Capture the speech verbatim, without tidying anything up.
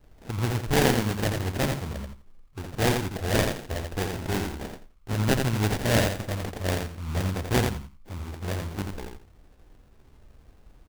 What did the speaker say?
The Vegetarian and Gentle Gentleman was greatly harassed by certain readers when living with Dad emphasized among the hidden and his young people.